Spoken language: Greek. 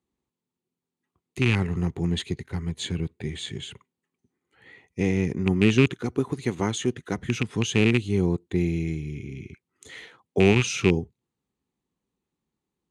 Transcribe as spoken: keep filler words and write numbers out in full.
Τι άλλο να πούμε σχετικά με τις ερωτήσεις. Ε, νομίζω ότι κάπου έχω διαβάσει ότι κάποιος σοφός έλεγε ότι όσο